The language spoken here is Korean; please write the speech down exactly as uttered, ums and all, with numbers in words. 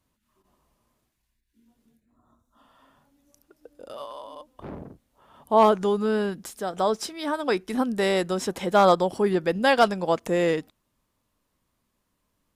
와, 너는 진짜, 나도 취미 하는 거 있긴 한데, 너 진짜 대단하다. 너 거의 맨날 가는 것 같아.